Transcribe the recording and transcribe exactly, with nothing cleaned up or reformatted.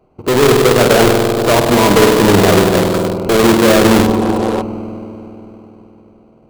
Der würde ich sogar dann starten wir am besten in Halifax. Und ähm,